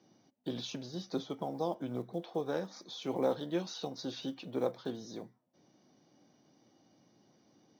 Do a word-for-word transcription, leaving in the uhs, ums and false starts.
Il subsiste cependant une controverse sur la rigueur scientifique de la prévision.